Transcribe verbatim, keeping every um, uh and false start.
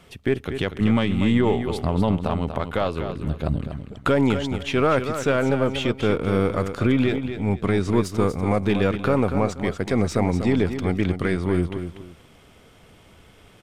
Теперь, как я понимаю, ее в основном там и показывают накануне. Конечно. Вчера официально вообще-то э, открыли производство модели Аркана в Москве, хотя на самом деле автомобили производят